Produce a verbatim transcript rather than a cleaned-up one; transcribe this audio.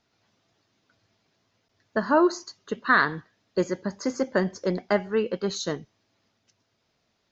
The host, Japan, is a participant in every edition.